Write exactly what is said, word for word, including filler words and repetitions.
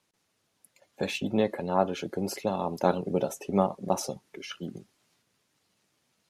Verschiedene kanadische Künstler haben darin über das Thema „Wasser“ geschrieben.